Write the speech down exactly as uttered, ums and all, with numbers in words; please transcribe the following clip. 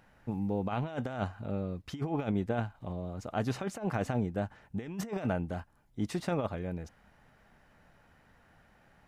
뭐 망하다, 어, 비호감이다, 어, 아주 설상가상이다, 냄새가 난다. 이 추천과 관련해서.